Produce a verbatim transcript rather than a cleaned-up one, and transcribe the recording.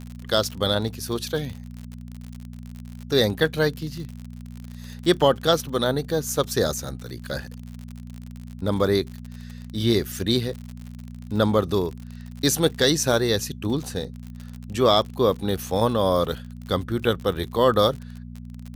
Podcast بنانے کی سوچ رہے ہیں تو اینکر ٹرائی کیجیے. یہ پوڈ کاسٹ بنانے کا سب سے آسان طریقہ ہے. نمبر ایک، یہ فری ہے. نمبر دو، اس میں کئی سارے ایسے ٹولز ہیں جو آپ کو اپنے فون اور کمپیوٹر پر ریکارڈ اور